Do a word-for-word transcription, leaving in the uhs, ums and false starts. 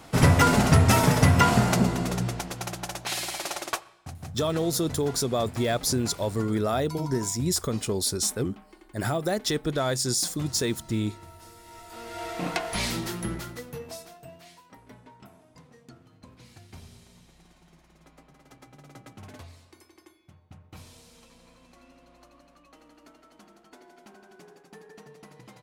John also talks about the absence of a reliable disease control system and how that jeopardizes food safety.